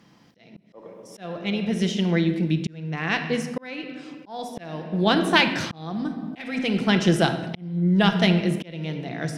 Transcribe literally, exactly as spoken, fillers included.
So any position where you can be doing that is great. Also, once I come, everything clenches up and nothing is getting in there. So